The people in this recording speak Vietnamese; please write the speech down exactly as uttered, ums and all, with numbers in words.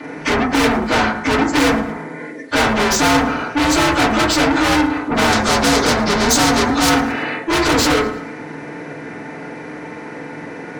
Kiếm tiền và kiếm tiền. Càng về sau, lý do càng hấp dẫn hơn và có thể gần đến lý do đúng hơn. Nhưng thực sự